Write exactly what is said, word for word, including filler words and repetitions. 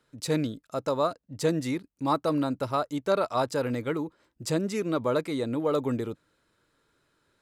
ಝನಿ ಅಥವಾ ಝಂಜೀರ್ ಮಾತಮ್ನಂತಹ ಇತರ ಆಚರಣೆಗಳು ಝಂಜೀರ್ನ ಬಳಕೆಯನ್ನು ಒಳಗೊಂಡಿರುತ್ತವೆ.